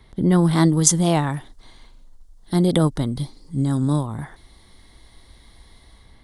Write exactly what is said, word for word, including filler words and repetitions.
but no hand was there, and it opened no more.